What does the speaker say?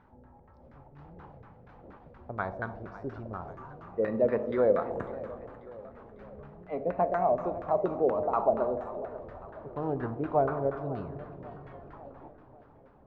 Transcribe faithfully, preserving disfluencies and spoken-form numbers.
他买三匹四匹马，给人家个机会吧。哎、欸，他刚好是他顺过我的大关，他就死了。我有两匹怪物要吃你。